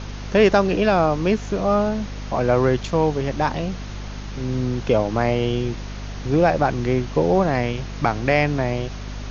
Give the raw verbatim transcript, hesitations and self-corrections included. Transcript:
Thế thì tao nghĩ là mix giữa gọi là retro với hiện đại ấy. Ừm, kiểu mày giữ lại bàn ghế gỗ này, bảng đen này,